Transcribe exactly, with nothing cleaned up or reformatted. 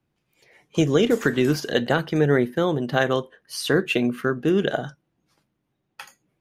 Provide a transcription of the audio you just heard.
He later produced a documentary film entitled "Searching for Buddha".